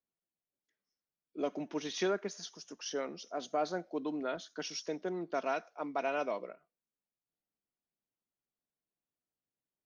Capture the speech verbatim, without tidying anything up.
La composició d'aquestes construccions es basa en columnes que sustenten un terrat amb barana d'obra.